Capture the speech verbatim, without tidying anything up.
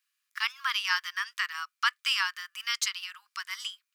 ಕಣ್ಮರೆಯಾದ ನಂತರ ಪತ್ತೆಯಾದ ದಿನಚರಿಯ ರೂಪದಲ್ಲಿ